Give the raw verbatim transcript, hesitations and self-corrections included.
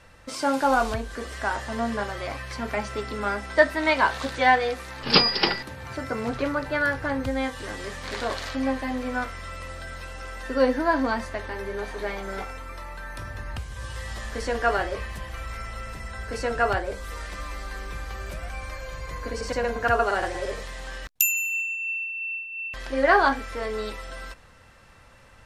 クッションカバーもいくつか頼んだので紹介していきます。ひとつめがこちらです。ちょっとモケモケな感じのやつなんですけど、こんな感じのすごいふわふわした感じの素材のクッションカバーです。クッションカバーです。クッションカバーです。で、裏は普通に